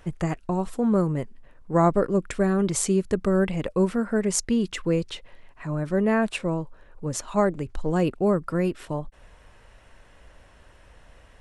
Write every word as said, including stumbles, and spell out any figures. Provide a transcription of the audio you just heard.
At that awful moment, Robert looked round to see if the bird had overheard a speech which, however natural, was hardly polite or grateful.